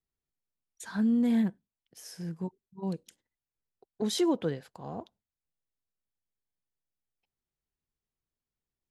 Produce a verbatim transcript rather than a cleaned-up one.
さんねん。すごい。お仕事ですか？